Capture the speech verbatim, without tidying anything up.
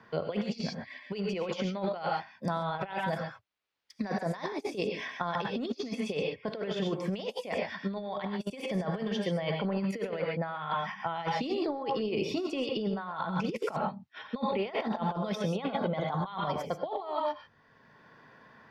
логично. В Индии очень много а, разных национальностей, этничностей, которые живут вместе, но они, естественно, вынуждены коммуницировать на хинду и хинди и на английском, но при этом там в одной семье, например, там мама из такого